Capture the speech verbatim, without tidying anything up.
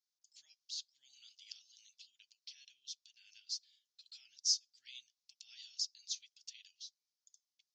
Crops grown on the island include avocados, bananas, coconuts, grain, papayas, and sweet potatoes.